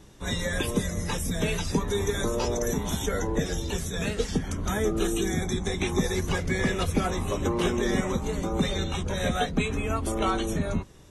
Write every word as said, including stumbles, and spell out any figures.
My ass getting missing. Put the ass on the t-shirt and it's dissing. I ain't dissing. These niggas, yeah, they flipping. I'm Scotty fucking flipping. With niggas, you like, beat me up, Scotty Tim.